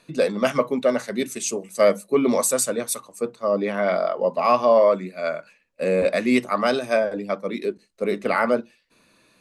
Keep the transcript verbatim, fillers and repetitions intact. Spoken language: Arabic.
لان مهما كنت انا خبير في الشغل، ففي كل مؤسسه ليها ثقافتها، ليها وضعها، ليها آه، آلية عملها، ليها طريقه طريقه العمل.